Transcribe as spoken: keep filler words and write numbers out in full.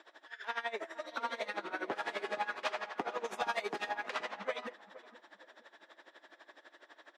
I, I am a provider, provider.